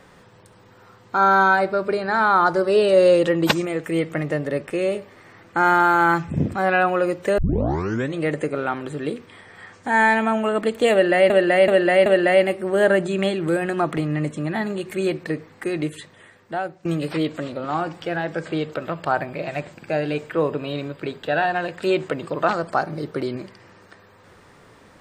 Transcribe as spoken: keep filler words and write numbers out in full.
இப்போ எப்படின்னா அதுவே ரெண்டு ஜிமெயில் க்ரியேட் பண்ணி தந்திருக்கு. அதனால் உங்களுக்கு தேவை நீங்கள் எடுத்துக்கலாம்னு சொல்லி நம்ம உங்களுக்கு அப்படி தேவையில்லை இல்லை இல்லை இல்லை எனக்கு வேறு ஜிமெயில் வேணும் அப்படின்னு நினச்சிங்கன்னா நீங்கள் க்ரியேட்டருக்கு டிஃப்டாக நீங்கள் க்ரியேட் பண்ணிக்கலாம். ஓகே, நான் இப்போ க்ரியேட் பண்ணுறேன் பாருங்கள். எனக்கு அதில் இருக்கிற ஒரு மெயிலுமே பிடிக்காது, அதனால் க்ரியேட் பண்ணிக்கொள்கிறேன். அதை பாருங்கள் இப்படின்னு.